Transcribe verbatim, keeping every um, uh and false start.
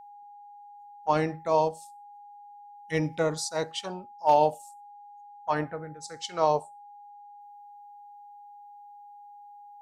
point of intersection of point of intersection of